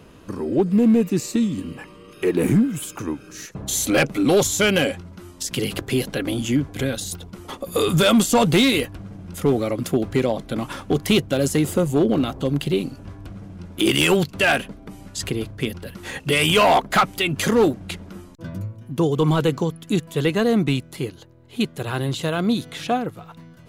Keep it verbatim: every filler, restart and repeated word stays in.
Råd med medicin, eller hur, Scrooge? Släpp loss henne! Skrek Peter med en djup röst. Vem sa det? Frågade de två piraterna och tittade sig förvånat omkring. Idioter! Skrek Peter. Det är jag, kapten Krok! Då de hade gått ytterligare en bit till hittade han en keramikskärva,